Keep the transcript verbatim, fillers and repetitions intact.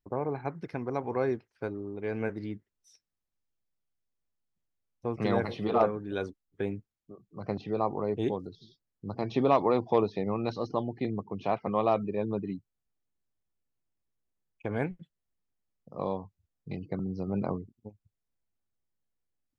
بدور لحد كان بيلعب قريب في ريال مدريد. قلت يعني ما لعب كانش في بيلعب الدوري الاسباني. ما كانش بيلعب قريب ايه. خالص ما كانش بيلعب قريب خالص يعني هو الناس اصلا ممكن ما تكونش عارفه ان هو لعب لريال مدريد. كمان. اه يعني كان من زمان قوي.